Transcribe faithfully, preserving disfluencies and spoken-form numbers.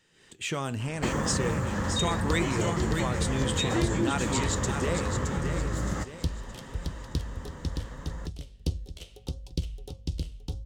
Sean Hannity said, talk radio and Fox News channels do not exist today.